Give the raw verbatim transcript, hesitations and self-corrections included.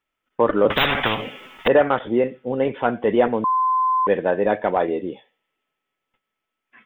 Por lo tanto, era más bien una infantería montada que verdadera caballería.